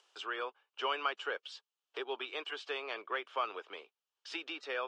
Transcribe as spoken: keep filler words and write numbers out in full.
Israel, join my trips. It will be interesting and great fun with me. See details.